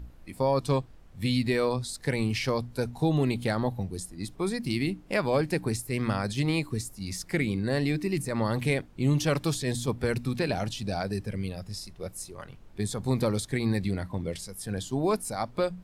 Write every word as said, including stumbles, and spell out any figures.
di foto, video, screenshot, comunichiamo con questi dispositivi e a volte queste immagini, questi screen li utilizziamo anche in un certo senso per tutelarci da determinate situazioni. Penso appunto allo screen di una conversazione su WhatsApp